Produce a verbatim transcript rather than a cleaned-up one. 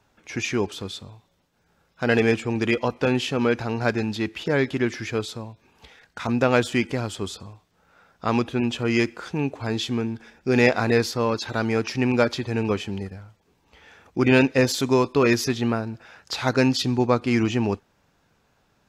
주시옵소서. 하나님의 종들이 어떤 시험을 당하든지 피할 길을 주셔서 감당할 수 있게 하소서. 아무튼 저희의 큰 관심은 은혜 안에서 자라며 주님같이 되는 것입니다. 우리는 애쓰고 또 애쓰지만 작은 진보밖에 이루지 못